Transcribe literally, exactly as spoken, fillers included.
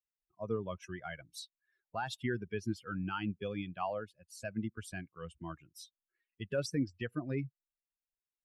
other luxury items. Last year, the business earned nine billion dollars at seventy percent gross margins. It does things differently